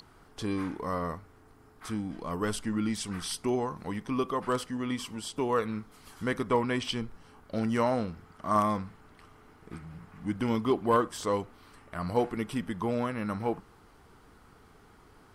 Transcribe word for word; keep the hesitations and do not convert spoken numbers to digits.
to uh, to uh, Rescue, Release, and Restore, or you can look up Rescue, Release, and Restore and make a donation on your own. Um, we're doing good work, so I'm hoping to keep it going, and I'm hoping